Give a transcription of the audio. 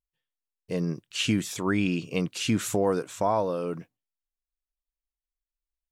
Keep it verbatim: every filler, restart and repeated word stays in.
in Q three, in Q four that followed,